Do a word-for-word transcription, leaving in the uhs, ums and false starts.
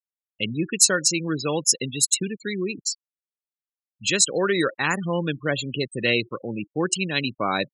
and you could start seeing results in just two to three weeks. Just order your at-home impression kit today for only fourteen ninety-five